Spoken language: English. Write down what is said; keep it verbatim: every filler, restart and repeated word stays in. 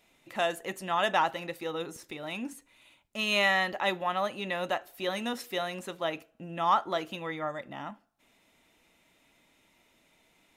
because it's not a bad thing to feel those feelings. And I want to let you know that feeling those feelings of like not liking where you are right now